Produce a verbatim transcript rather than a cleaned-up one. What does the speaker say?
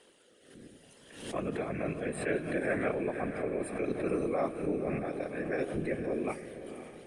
Онутаанан өссө, төһө эмэ улахан холуоска ытырыылаах буолан ата эбээт диэн буолла